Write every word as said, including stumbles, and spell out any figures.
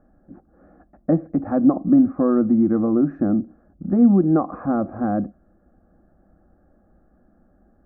If it had not been for the revolution, they would not have had